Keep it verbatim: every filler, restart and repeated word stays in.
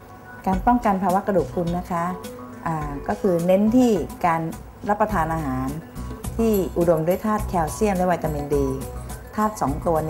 การป้องกันภาวะกระดูกพรุนนะคะก็คือเน้นที่การรับประทานอาหารที่อุดมด้วยธาตุแคลเซียมและวิตามินดีธาตุสองตัว